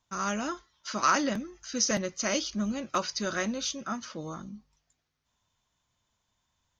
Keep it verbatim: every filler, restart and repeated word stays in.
Maler vor allem für seine Zeichnungen auf tyrrhenischen Amphoren.